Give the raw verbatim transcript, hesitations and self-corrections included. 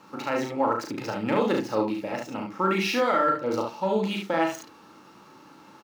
advertising works because I know that it's Hoagie Fest, and I'm pretty sure there's a Hoagie Fest